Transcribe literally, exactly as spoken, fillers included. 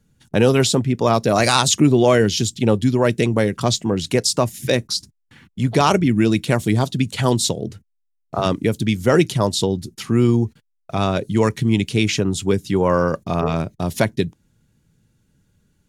I know there's some people out there like, ah, screw the lawyers. Just, you know, do the right thing by your customers. Get stuff fixed. You got to be really careful. You have to be counseled. Um, you have to be very counseled through uh, your communications with your uh, affected